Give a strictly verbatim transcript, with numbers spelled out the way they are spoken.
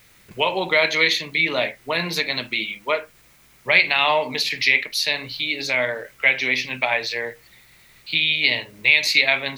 What will graduation be like? When's it going to be? What? Right now, Mister Jacobson, he is our graduation advisor. He and Nancy Evans,